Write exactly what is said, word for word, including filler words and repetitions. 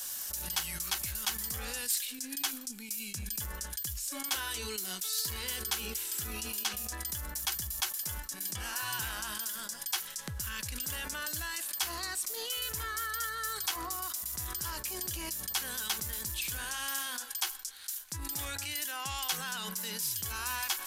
You would come rescue me. Somehow your love set me free. And I, I can let my life pass me by. Or I can get down and try. Work it all out this life.